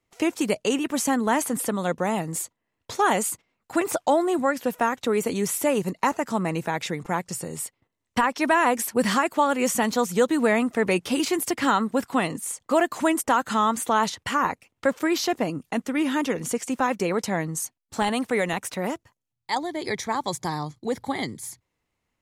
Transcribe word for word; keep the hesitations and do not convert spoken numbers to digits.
fifty to eighty percent less than similar brands. Plus, Quince only works with factories that use safe and ethical manufacturing practices. Pack your bags with high-quality essentials you'll be wearing for vacations to come with Quince. Go to quince.com slash pack for free shipping and three sixty-five day returns. Planning for your next trip? Elevate your travel style with Quince.